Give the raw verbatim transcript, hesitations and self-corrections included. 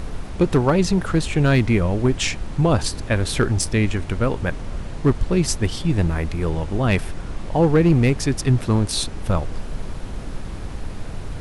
But the rising Christian ideal, which must, at a certain stage of development, replace the heathen ideal of life, already makes its influence felt.